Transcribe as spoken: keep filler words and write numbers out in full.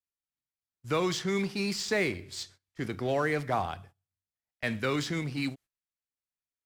those whom he saves to the glory of God, and those whom he